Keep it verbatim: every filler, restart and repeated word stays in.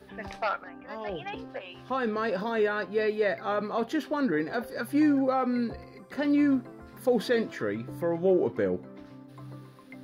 Department. Can I take your name, please? Hi, mate. Hi. Uh, yeah, yeah. Um, I was just wondering, have, have you um, can you full century for a water bill?